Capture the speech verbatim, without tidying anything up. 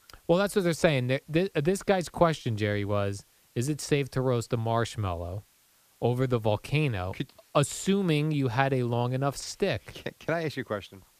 Well, that's what they're saying. This, this guy's question, Jerry, was, is it safe to roast a marshmallow over the volcano, Could, assuming you had a long enough stick? Can, can I ask you a question?